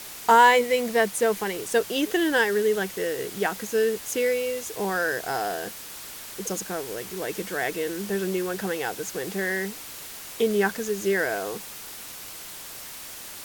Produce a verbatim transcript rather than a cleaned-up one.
I think that's so funny. So Ethan and I really like the Yakuza series, or uh, it's also called like Like a Dragon. There's a new one coming out this winter. In Yakuza Zero,